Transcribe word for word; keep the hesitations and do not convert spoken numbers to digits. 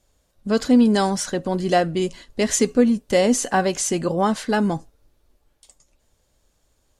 Votre Éminence, répondit l'abbé, perd ses politesses avec ses groins flamands.